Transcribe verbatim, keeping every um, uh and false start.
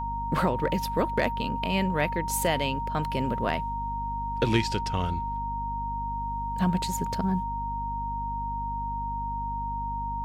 world, it's world-wrecking and record-setting pumpkin would weigh? At least a ton. How much is a ton?